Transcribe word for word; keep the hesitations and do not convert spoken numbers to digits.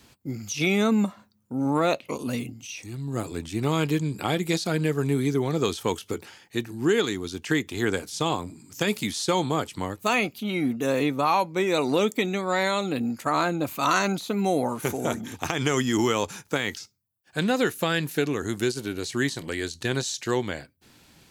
Jim Rutledge. Jim Rutledge. You know, I didn't, I guess I never knew either one of those folks, but it really was a treat to hear that song. Thank you so much, Mark. Thank you, Dave. I'll be a looking around and trying to find some more for you. I know you will. Thanks. Another fine fiddler who visited us recently is Dennis Stromat.